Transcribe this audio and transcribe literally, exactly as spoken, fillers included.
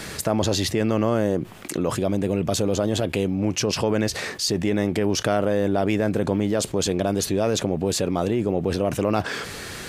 estamos asistiendo, ¿no? Eh, lógicamente con el paso de los años a que muchos jóvenes se tienen que buscar eh, la vida, entre comillas, pues en grandes ciudades como puede ser Madrid, como puede ser Barcelona,